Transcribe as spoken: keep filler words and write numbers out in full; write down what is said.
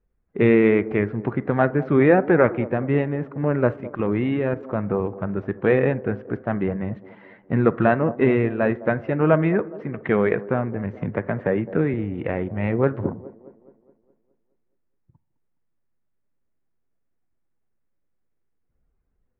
eh, que es un poquito más de subida, pero aquí también es como en las ciclovías, cuando, cuando se puede, entonces pues también es en lo plano. Eh, la distancia no la mido, sino que voy hasta donde me sienta cansadito y ahí me devuelvo.